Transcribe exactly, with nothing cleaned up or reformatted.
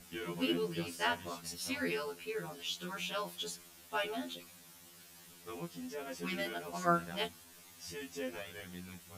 We believe that box of cereal appeared on the store shelf just by magic. Women are net